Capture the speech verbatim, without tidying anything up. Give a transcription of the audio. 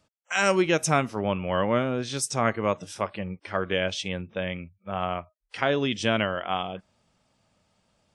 Uh, we got time for one more. Well, let's just talk about the fucking Kardashian thing. Uh, Kylie Jenner, uh,